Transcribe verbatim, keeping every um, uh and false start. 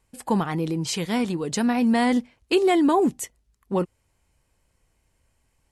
يكفكم عن الانشغال وجمع المال إلا الموت.